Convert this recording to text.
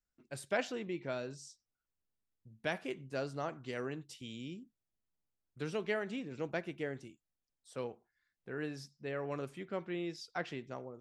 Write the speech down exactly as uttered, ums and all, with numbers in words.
especially because Beckett does not guarantee. There's no guarantee. There's no Beckett guarantee. So there is, they are one of the few companies, actually it's not one of